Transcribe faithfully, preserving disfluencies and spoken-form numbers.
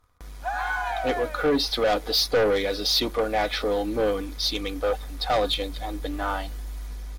It recurs throughout the story as a supernatural moon seeming both intelligent and benign.